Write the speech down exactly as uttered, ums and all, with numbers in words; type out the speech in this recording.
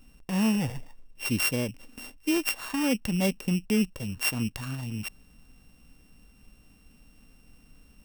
"Ah," she said, "it's hard to make him do things sometimes."